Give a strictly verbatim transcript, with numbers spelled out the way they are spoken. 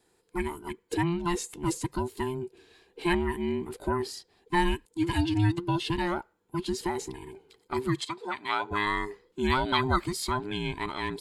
you know, like, ten list listicle thing, handwritten, of course, that you've engineered the bullshit out, which is fascinating. I've reached a point now where, you know, my work is so neat, and I'm